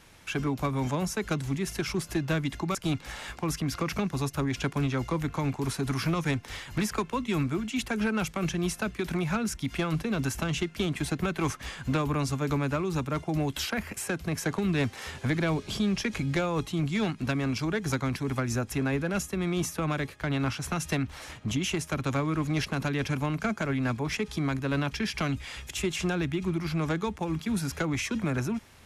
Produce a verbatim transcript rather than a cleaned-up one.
Przybył Paweł Wąsek, a dwudziesty szósty Dawid Kubacki. Polskim skoczkom pozostał jeszcze poniedziałkowy konkurs drużynowy. Blisko podium był dziś także nasz panczenista Piotr Michalski, piąty na dystansie pięćset metrów. Do brązowego medalu zabrakło mu trzech setnych sekundy. Wygrał Chińczyk Gao Tingyu. Damian Żurek zakończył rywalizację na jedenastym miejscu, a Marek Kania na szesnastym. Dziś startowały również Natalia Czerwonka, Karolina Bosiek i Magdalena Czyszczoń. W ćwierćfinale biegu drużynowego Polki uzyskały siódmy rezultat.